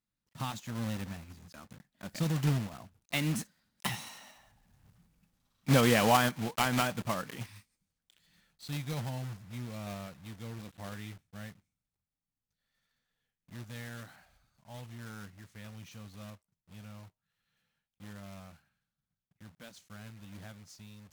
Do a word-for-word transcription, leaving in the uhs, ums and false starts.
posture-related magazines out there. Okay. So they're doing well. And no, yeah, well, I'm, I'm at the party. So you go home, you uh, you go to the party, right? You're there. All of your, your family shows up. You know, your uh, your best friend that you haven't seen